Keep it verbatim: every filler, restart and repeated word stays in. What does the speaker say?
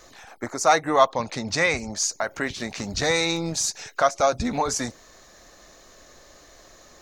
Because I grew up on King James. I preached in King James, cast out demons in